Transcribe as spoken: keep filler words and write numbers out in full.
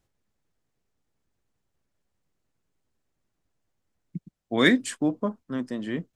Oi, desculpa, não entendi.